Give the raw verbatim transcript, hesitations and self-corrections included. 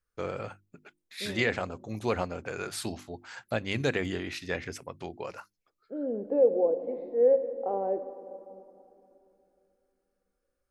呃职业上的、工作上的的束缚。那您的这个业余时间是怎么度过的？嗯，对，我其实呃。